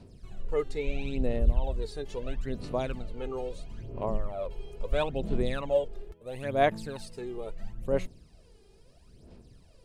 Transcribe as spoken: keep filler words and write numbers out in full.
protein and all of the essential nutrients, vitamins, minerals are uh, available to the animal. They have access to uh, fresh